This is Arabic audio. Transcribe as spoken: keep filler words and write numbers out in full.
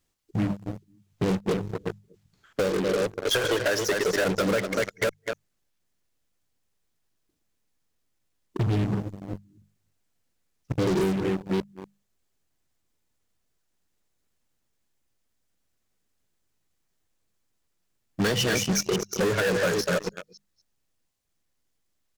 شكلك عايز تكتب انت مركز. ماشي ماشي اي حاجه.